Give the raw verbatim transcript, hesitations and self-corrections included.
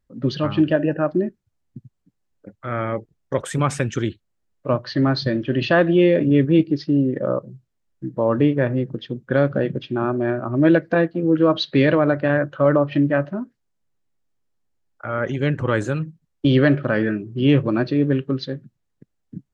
दूसरा ऑप्शन हाँ। क्या दिया था आपने? Proxima Centauri. प्रॉक्सिमा सेंचुरी, शायद ये ये भी किसी बॉडी का ही, कुछ उपग्रह का ही कुछ नाम है। हमें लगता है कि वो जो आप स्पेयर वाला, क्या है थर्ड ऑप्शन क्या था? Event horizon. इवेंट होराइजन, ये होना चाहिए बिल्कुल से।